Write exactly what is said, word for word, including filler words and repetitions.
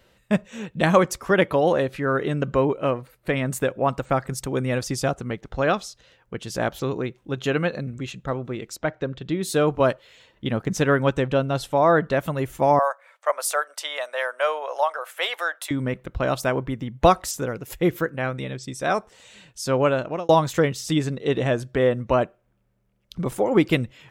Now it's critical if you're in the boat of fans that want the Falcons to win the N F C South and make the playoffs, which is absolutely legitimate, and we should probably expect them to do so. But, you know, considering what they've done thus far, definitely far from a certainty, and they're no longer favored to make the playoffs. That would be the Bucs that are the favorite now in the N F C South. So what a what a long, strange season it has been. But before we can